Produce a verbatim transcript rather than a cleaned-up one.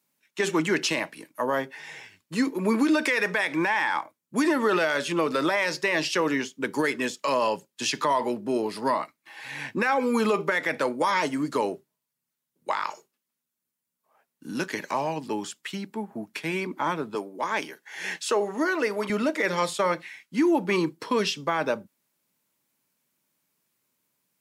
Guess what? You're a champion, all right? You when we look at it back now, we didn't realize, you know, the Last Dance showed us the greatness of the Chicago Bulls run. Now when we look back at the why, we go, wow. Look at all those people who came out of the wire. So really, when you look at Hassan, you were being pushed by the